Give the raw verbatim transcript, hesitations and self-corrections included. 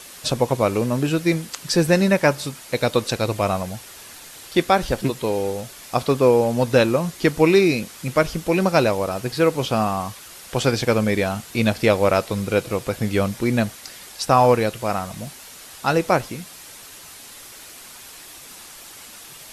από κάπου αλλού, νομίζω ότι ξέρεις, δεν είναι εκατό τοις εκατό παράνομο. Και υπάρχει αυτό το, αυτό το μοντέλο και πολύ, υπάρχει πολύ μεγάλη αγορά. Δεν ξέρω πόσα, πόσα δισεκατομμύρια είναι αυτή η αγορά των retro παιχνιδιών που είναι στα όρια του παράνομου, αλλά υπάρχει.